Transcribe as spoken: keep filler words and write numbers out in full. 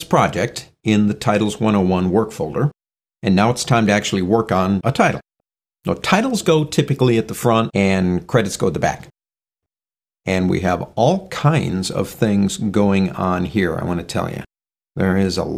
project in the Titles one oh one work folder, and now it's time to actually work on a title. Now, titles go typically at the front and credits go at the back. And we have all kinds of things going on here, I want to tell you. There is a